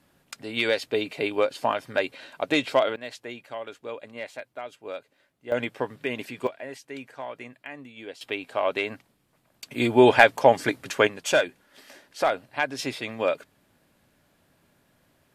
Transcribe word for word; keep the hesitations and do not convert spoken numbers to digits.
The U S B key works fine for me. I did try it with an S D card as well, and yes, that does work. The only problem being, if you've got an S D card in and a U S B card in, you will have conflict between the two. So, how does this thing work?